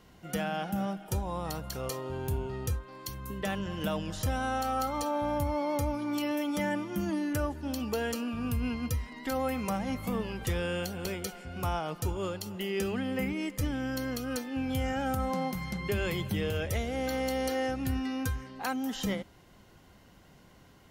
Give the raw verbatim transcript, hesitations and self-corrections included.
Đã qua cầu đành lòng sao như nhánh lúc bình, trôi mãi phương trời mà quên điều lý thương nhau. Đời chờ em anh sẽ